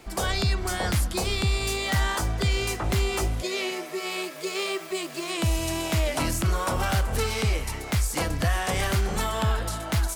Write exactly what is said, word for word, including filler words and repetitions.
Твои мозги, а ты беги, беги, беги. И снова ты, седая ночь.